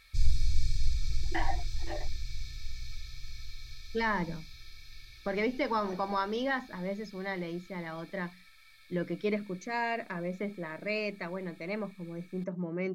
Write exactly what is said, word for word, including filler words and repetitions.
Claro. Porque, viste, como, como amigas, a veces una le dice a la otra lo que quiere escuchar, a veces la reta, bueno, tenemos como distintos momentos